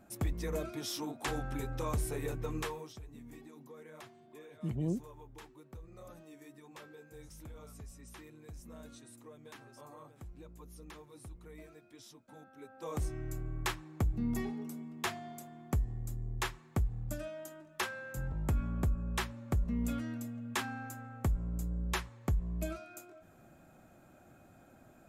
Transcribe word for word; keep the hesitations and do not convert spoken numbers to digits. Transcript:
С Питера пишу куплетосы, я давно уже не видел горя. Угу. И, слава богу, давно не видел маминых слез. Если сильный, значит скромен. Ага. Для пацанов из Украины пишу куплетос.